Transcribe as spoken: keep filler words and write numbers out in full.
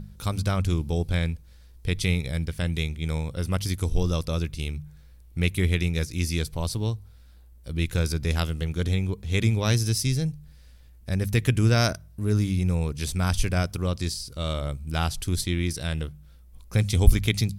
comes down to bullpen, pitching, and defending. You know, as much as you could hold out the other team, make your hitting as easy as possible, because they haven't been good hitting hitting wise this season. And if they could do that, really, you know, just master that throughout this uh, last two series and clinching, hopefully clinching,